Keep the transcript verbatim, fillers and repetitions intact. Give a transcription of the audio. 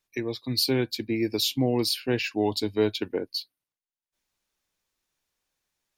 It was considered to be the smallest freshwater vertebrate.